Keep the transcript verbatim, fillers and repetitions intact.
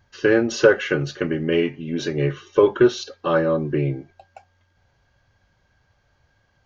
Thin sections can be made using a focused ion beam.